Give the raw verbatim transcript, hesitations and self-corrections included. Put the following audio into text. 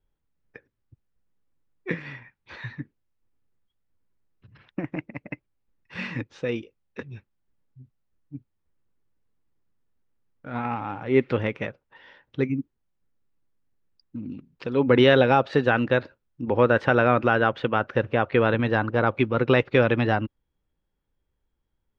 सही है। हाँ ये तो है खैर। लेकिन हम्म, चलो बढ़िया लगा आपसे जानकर। बहुत अच्छा लगा मतलब आज आपसे बात करके, आपके बारे में जानकर, आपकी वर्क लाइफ के बारे में जान।